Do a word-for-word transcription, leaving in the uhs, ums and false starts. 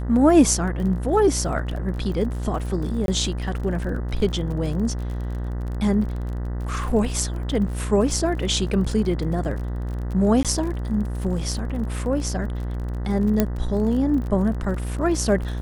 Moissart and Voissart, I repeated thoughtfully as she cut one of her pigeon wings. And Croissart and Froissart, as she completed another. Moissart and Voissart and Froissart and Napoleon Bonaparte Froissart.